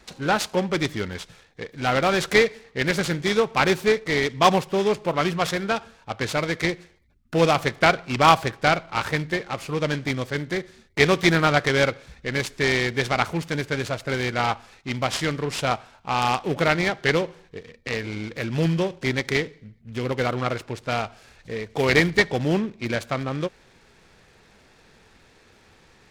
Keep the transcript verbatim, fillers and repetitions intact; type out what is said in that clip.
las competiciones. Eh, la verdad es que en ese sentido parece que vamos todos por la misma senda, a pesar de que pueda afectar y va a afectar a gente absolutamente inocente que no tiene nada que ver en este desbarajuste, en este desastre de la invasión rusa a Ucrania, pero eh, el, el mundo tiene que, yo creo que dar una respuesta eh, coherente, común, y la están dando.